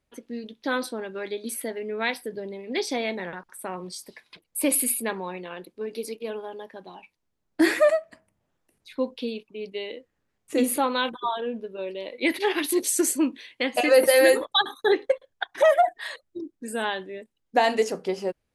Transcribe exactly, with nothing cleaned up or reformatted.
artık büyüdükten sonra böyle lise ve üniversite dönemimde şeye merak salmıştık. Sessiz sinema oynardık böyle gece yarılarına kadar. Çok keyifliydi. Ses. İnsanlar bağırırdı böyle. Yeter artık susun. Ya Evet sessiz evet. sinema güzeldi. Ben de çok yaşadım.